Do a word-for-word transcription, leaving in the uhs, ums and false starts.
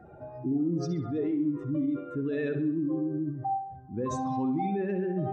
und sie weint mit Tränen, west Cholile